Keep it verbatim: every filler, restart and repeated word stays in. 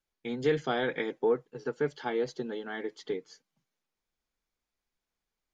Angel Fire Airport is the fifth highest in the United States.